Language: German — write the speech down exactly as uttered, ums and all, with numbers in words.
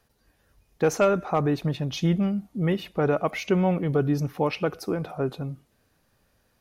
Deshalb habe ich mich entschieden, mich bei der Abstimmung über diesen Vorschlag zu enthalten.